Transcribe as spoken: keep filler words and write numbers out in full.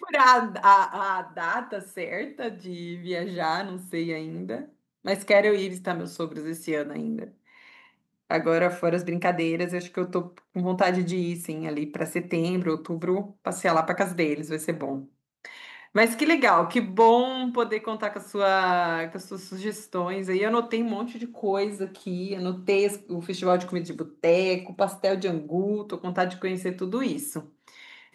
procurar a, a data certa de viajar, não sei ainda. Mas quero ir visitar meus sogros esse ano ainda. Agora, fora as brincadeiras, acho que eu tô com vontade de ir, sim, ali para setembro, outubro, passear lá para casa deles, vai ser bom. Mas que legal, que bom poder contar com a sua, com as suas sugestões. Aí eu anotei um monte de coisa aqui, anotei as- o Festival de Comida de Boteco, pastel de angu, tô com vontade de conhecer tudo isso.